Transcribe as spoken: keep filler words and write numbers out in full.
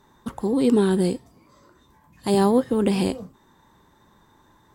markuu u imaaday ayaa wuxuu dhahay